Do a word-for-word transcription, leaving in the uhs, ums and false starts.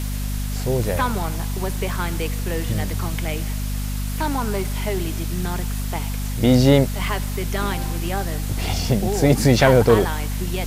そうじゃよ。Someone was behind the explosion at the conclave. Someone most holy did not expect. 美人。Perhaps they dined with the others. 美人。ついつい喋るとる。